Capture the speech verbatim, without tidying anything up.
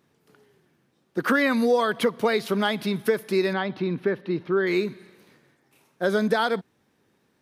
The Korean War took place from nineteen fifty to nineteen fifty-three, as undoubtedly